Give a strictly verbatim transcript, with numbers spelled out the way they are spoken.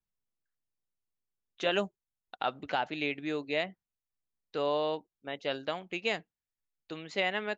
चलो, अब काफी लेट भी हो गया है, तो मैं चलता हूँ, ठीक है। तुमसे है ना, मैं